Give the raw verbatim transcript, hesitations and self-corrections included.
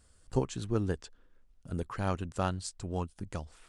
Torches were lit, and the crowd advanced towards the gulf.